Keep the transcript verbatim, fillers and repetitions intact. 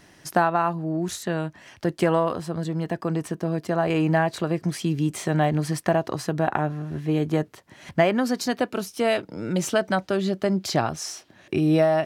Stává hůř, to tělo, samozřejmě ta kondice toho těla je jiná, člověk musí víc najednou se starat o sebe a vědět. Najednou začnete prostě myslet na to, že ten čas je